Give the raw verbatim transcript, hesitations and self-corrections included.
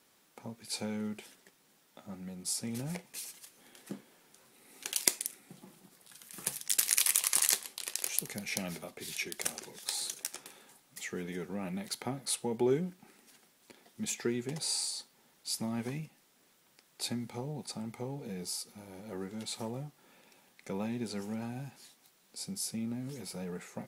Palpitoad and Minccino. Just look how shiny that Pikachu card looks. That's really good. Right, next pack, Swablu, Misdreavus, Snivy, Tympole, or Tympole is uh, a reverse holo, Gallade is a rare, Cinccino is a refractor.